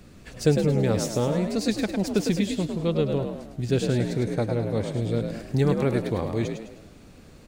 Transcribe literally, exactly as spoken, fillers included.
Centrum miasta i dosyć taką specyficzną pogodę, bo widać na niektórych kadrach właśnie, że nie ma prawie tła. Bo jeśli